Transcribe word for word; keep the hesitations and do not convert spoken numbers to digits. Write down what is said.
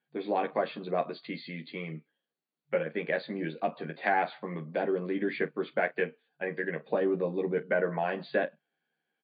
There's a lot of questions about this T C U team, but I think S M U is up to the task from a veteran leadership perspective. I think they're going to play with a little bit better mindset